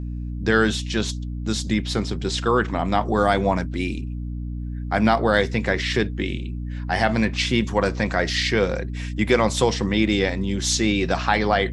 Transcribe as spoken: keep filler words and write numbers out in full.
there is just this deep sense of discouragement. I'm not where I want to be. I'm not where I think I should be. I haven't achieved what I think I should. You get on social media and you see the highlight